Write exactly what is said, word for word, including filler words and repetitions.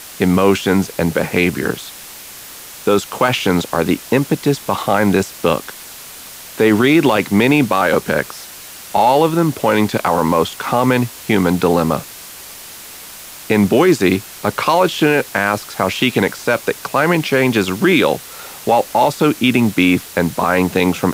emotions, and behaviors. Those questions are the impetus behind this book. They read like mini biopics, all of them pointing to our most common human dilemma. In Boise, a college student asks how she can accept that climate change is real while also eating beef and buying things from